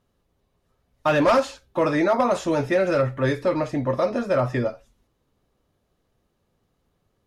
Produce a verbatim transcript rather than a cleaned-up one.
Además, coordinaba las subvenciones de los proyectos más importantes de la ciudad.